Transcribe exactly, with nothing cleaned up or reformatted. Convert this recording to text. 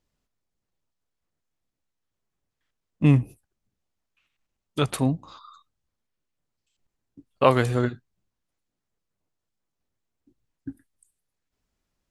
Hum, atum. Ok, ok.